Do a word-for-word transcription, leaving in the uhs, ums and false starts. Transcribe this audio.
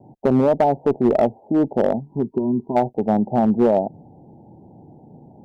The nearby city of Futa had gained faster than Tangier.